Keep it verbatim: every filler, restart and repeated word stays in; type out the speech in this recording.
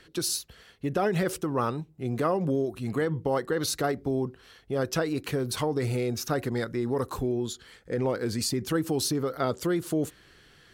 Just, you don't have to run. You can go and walk. You can grab a bike, grab a skateboard, you know, take your kids, hold their hands, take them out there. What a cause. And like, as he said, three four seven, uh, three four